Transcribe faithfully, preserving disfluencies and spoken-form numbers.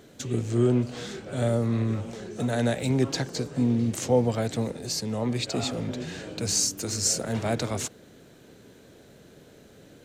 Zu gewöhnen ähm, in einer eng getakteten Vorbereitung ist enorm wichtig und das, das ist ein weiterer